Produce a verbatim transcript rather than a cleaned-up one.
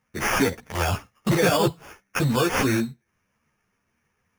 It's shit. Yeah. You know, conversely,